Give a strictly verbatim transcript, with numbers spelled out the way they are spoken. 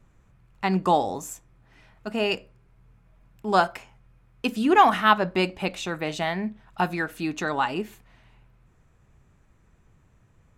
and goals. Okay, look, if you don't have a big picture vision of your future life,